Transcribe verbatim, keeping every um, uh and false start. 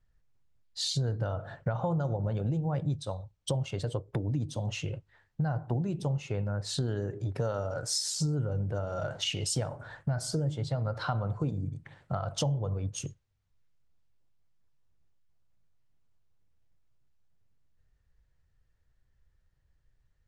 是的，然后呢，我们有另外一种中学叫做独立中学。那独立中学呢，是一个私人的学校。那私人学校呢，他们会以呃中文为主。